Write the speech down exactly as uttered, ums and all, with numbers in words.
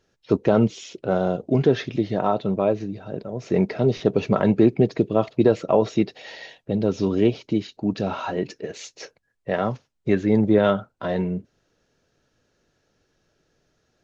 so ganz äh, unterschiedliche Art und Weise, wie halt aussehen kann. Ich habe euch mal ein Bild mitgebracht, wie das aussieht, wenn da so richtig guter Halt ist. Ja, hier sehen wir ein